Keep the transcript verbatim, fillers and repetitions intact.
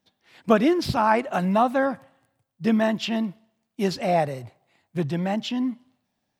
But inside, another dimension is added. The dimension